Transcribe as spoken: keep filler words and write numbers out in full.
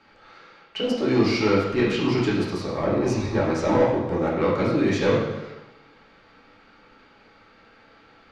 Często już w pierwszym rzucie dostosowania zmieniamy samochód, bo nagle okazuje się,